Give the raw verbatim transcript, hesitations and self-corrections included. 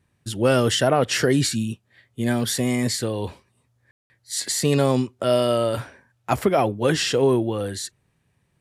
as well. Shout out Tracy. You know what I'm saying? So seen him. Uh, I forgot what show it was.